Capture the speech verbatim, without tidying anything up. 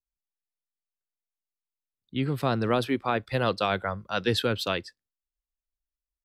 You can find the Raspberry Pi pinout diagram at this website.